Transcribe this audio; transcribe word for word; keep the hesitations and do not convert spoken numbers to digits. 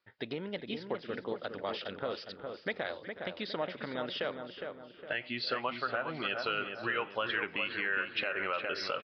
the gaming and esports vertical at the Washington Post. Mikhail, thank you so much for coming on the show. Thank you so much for having me. It's a real pleasure to be here chatting about this subject.